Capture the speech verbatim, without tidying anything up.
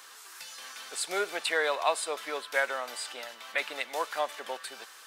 The smooth material also feels better on the skin, making it more comfortable to the